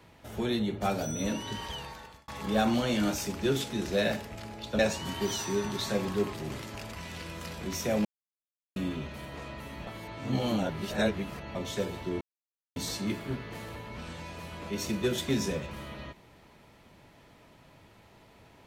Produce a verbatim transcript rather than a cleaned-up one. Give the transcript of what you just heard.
folha de pagamento e amanhã, se Deus quiser, estaremos de terceiro do servidor público. Isso é uma destaque ao servidor do município, e se Deus quiser,